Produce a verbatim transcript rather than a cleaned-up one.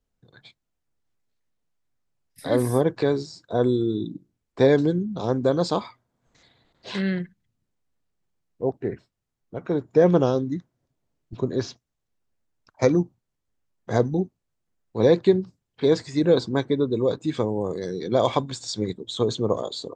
المركز الثامن عندنا صح؟ امم اوكي. المركز الثامن عندي يكون اسم حلو، بحبه، ولكن في ناس كتيرة اسمها كده دلوقتي، فهو يعني لا أحبذ تسميته، بس هو اسم رائع الصراحة.